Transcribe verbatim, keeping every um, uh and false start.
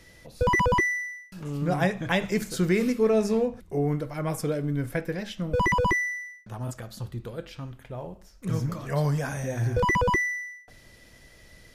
Mhm. Ein, ein If zu wenig oder so und auf einmal hast du da irgendwie eine fette Rechnung. Damals gab es noch die Deutschland Cloud. Oh Gott. Oh ja, ja.